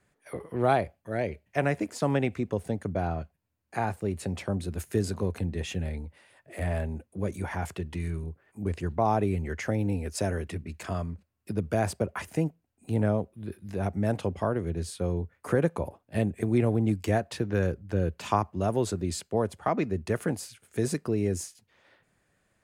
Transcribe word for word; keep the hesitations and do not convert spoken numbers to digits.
Right, right. And I think so many people think about athletes in terms of the physical conditioning and what you have to do with your body and your training, et cetera, to become the best. But I think, you know, th- that mental part of it is so critical. And, you know, when you get to the the top levels of these sports, probably the difference physically is